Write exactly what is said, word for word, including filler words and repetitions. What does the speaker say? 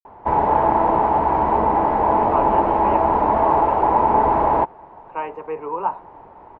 ก่อนหน้านี้ก็ยังใครจะไปรู้ล่ะ